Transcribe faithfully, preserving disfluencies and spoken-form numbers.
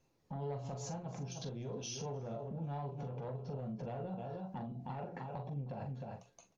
En la façana posterior s'obre una altra porta d'entrada amb arc apuntat.